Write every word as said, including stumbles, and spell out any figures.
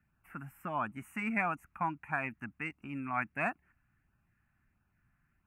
to the side. You see how it's concaved a bit in like that?